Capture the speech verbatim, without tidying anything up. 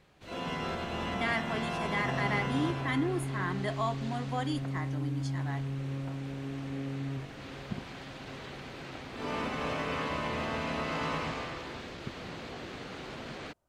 در حالی که در عربی هنوز هم به آب مروارید ترجمه می شود.